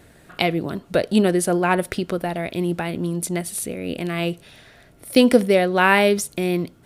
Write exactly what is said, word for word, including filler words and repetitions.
everyone, but you know, there's a lot of people that are any by means necessary. And I think of their lives and